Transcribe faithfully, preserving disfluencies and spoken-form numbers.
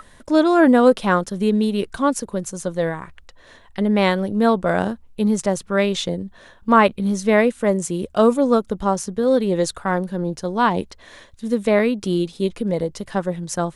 little or no account of the immediate consequences of their act, and a man like Milburgh, in his desperation, might, in his very frenzy, overlook the possibility of his crime coming to light through the very deed he had committed to cover himself